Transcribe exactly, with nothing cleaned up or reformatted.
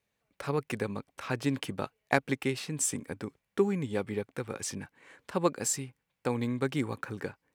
ꯊꯕꯛꯀꯤꯗꯃꯛ ꯊꯥꯖꯤꯟꯈꯤꯕ ꯑꯦꯄ꯭ꯂꯤꯀꯦꯁꯟꯁꯤꯡ ꯑꯗꯨ ꯇꯣꯏꯅ ꯌꯥꯕꯤꯔꯛꯇꯕ ꯑꯁꯤꯅ ꯊꯕꯛ ꯑꯁꯤ ꯇꯧꯅꯤꯡꯕꯒꯤ ꯋꯥꯈꯜꯒ